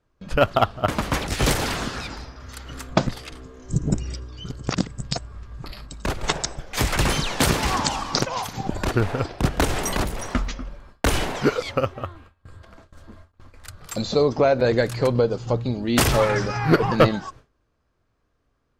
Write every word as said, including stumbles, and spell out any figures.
I'm so glad that I got killed by the fucking retard with the name